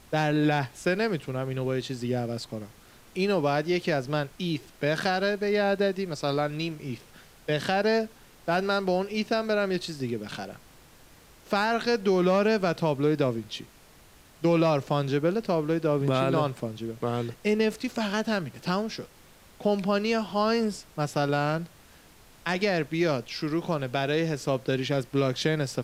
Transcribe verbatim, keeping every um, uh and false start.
در لحظه نمیتونم اینو با یه چیز دیگه عوض کنم. اینو باید یکی از من ایث بخره به یه عددی، مثلا نیم ایث بخره، بعد من با اون ایث هم برم یه چیز دیگه بخرم. فرق دلار و تابلوی داوینچی. دلار فانجیبل، تابلوی داوینچی بله. نان فانجیبل. بله. ان اف تی فقط همینه، تموم شد. کمپانی هاینز مثلا اگر بیاد شروع کنه برای حسابداریش از بلاکچین استفاده